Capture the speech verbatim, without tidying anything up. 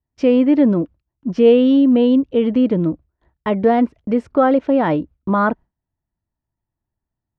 ചെയ്തിരുന്നു. J E main എഴുതിയിരുന്നു. Advance disqualify ആയി. മാർക്ക്